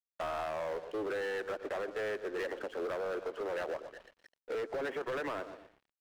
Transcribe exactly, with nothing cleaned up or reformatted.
a octubre prácticamente tendríamos asegurado el consumo de agua. Eh, ¿Cuál es el problema?